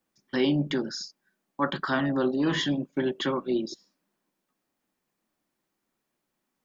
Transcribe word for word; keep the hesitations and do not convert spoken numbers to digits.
Explain to us what a convolution filter is.